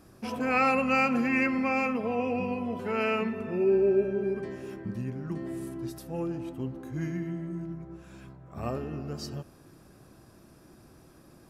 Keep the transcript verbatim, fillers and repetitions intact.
Sternenhimmel hoch empor, die Luft ist feucht und kühl, alles hat